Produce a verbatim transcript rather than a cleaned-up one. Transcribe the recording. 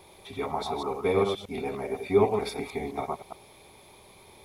idiomas europeos y le mereció prestigio internacional.